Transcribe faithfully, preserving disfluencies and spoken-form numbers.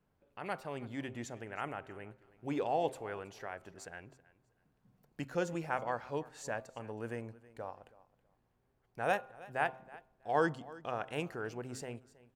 I'm not telling you to do something that I'm not doing. We all toil and strive to this end, because we have our hope set on the living God. Now that that argue, uh, anchors what he's saying.